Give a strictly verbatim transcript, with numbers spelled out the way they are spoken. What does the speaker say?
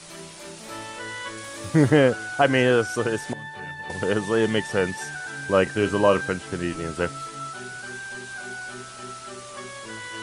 I mean, it's, it's Montreal. It's, it makes sense. Like, there's a lot of French Canadians there.